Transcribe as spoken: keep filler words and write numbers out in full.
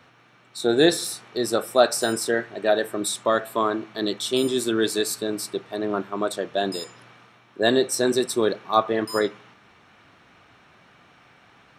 So this is a flex sensor. I got it from SparkFun, and it changes the resistance depending on how much I bend it. Then it sends it to an op amp rate